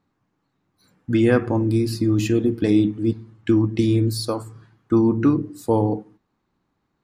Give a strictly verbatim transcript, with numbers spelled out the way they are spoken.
Beer pong is usually played with two teams of two to four.